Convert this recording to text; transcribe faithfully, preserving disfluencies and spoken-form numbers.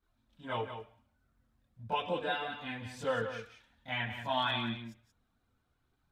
you know, buckle down and search and find